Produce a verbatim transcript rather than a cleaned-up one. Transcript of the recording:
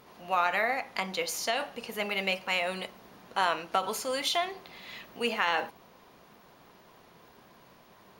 water and dish soap because I'm going to make my own um, bubble solution. We have